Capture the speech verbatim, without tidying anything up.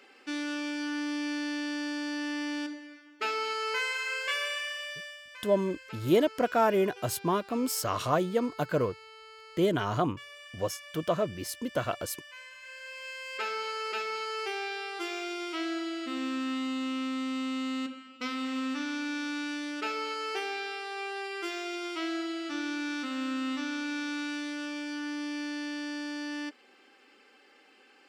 त्वं येन प्रकारेण अस्माकं साहाय्यम् अकरोत् तेनाहं वस्तुतः विस्मितः अस्मि।